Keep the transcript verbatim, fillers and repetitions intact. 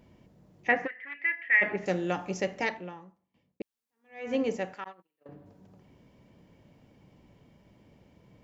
As the Twitter thread is a long, is a tad long, summarizing his account below.